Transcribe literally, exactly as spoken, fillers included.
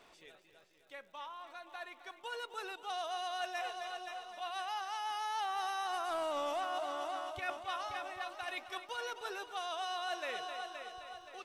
के बाग अंदर एक बुलबुल बोले के बाग अंदर एक बुलबुल बोले